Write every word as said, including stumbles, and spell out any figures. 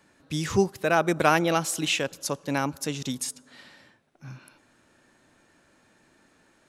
Pýchu, která by bránila slyšet, co ty nám chceš říct.